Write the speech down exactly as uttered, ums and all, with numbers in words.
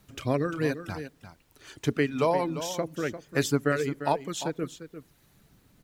tolerate that. To be long-suffering is the very opposite of